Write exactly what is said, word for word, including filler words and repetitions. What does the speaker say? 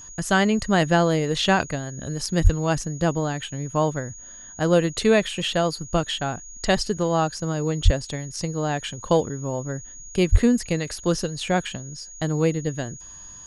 Assigning to my valet the shotgun and the Smith and Wesson double-action revolver, I loaded two extra shells with buckshot, tested the locks on my Winchester and single-action Colt revolver, gave Coonskin explicit instructions, and awaited events.